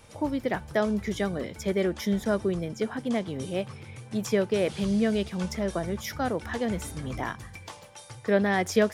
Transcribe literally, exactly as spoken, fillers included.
코비드 락다운 규정을 제대로 준수하고 있는지 확인하기 위해 이 지역에 백 명의 경찰관을 추가로 파견했습니다. 그러나 지역